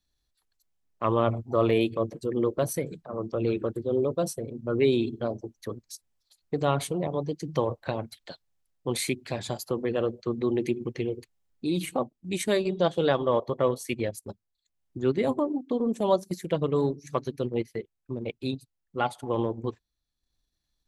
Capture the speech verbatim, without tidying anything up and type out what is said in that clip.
আমার দলে এই কতজন লোক আছে, আমার দলে এই কতজন লোক আছে, এইভাবেই রাজনীতি চলতেছে। কিন্তু আসলে আমাদের যে দরকার যেটা, যেমন শিক্ষা, স্বাস্থ্য, বেকারত্ব, দুর্নীতি প্রতিরোধ, এই সব বিষয়ে কিন্তু আসলে আমরা অতটাও সিরিয়াস না। যদিও এখন তরুণ সমাজ কিছুটা হলেও সচেতন হয়েছে, মানে এই লাস্ট গণ